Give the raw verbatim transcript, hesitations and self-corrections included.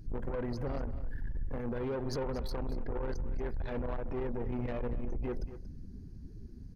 with what he's done. And uh, he always opened up so many doors. The gift, I had no idea that he had any gift